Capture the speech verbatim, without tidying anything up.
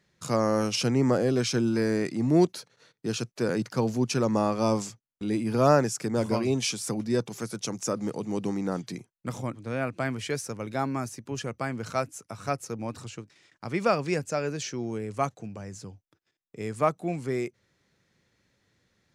השנים האלה של עימות, יש את ההתקרבות של המערב לאיראן, הסכמי נכון. הגרעין, שסעודיה תופסת שם צד מאוד מאוד דומיננטי. נכון, אתה יודע, אלפיים ושש עשרה, אבל גם הסיפור של אלפיים ואחת עשרה מאוד חשוב. האביב הערבי יצר איזשהו ואקום באזור. ואקום,